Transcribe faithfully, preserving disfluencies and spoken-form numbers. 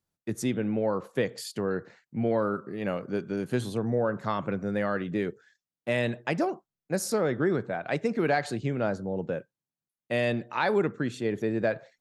it's even more fixed or more, you know, the, the officials are more incompetent than they already do. And I don't necessarily agree with that. I think it would actually humanize them a little bit. And I would appreciate if they did that.